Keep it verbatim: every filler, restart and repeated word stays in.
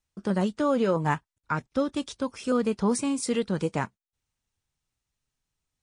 元大統領が圧倒的得票で当選すると出た。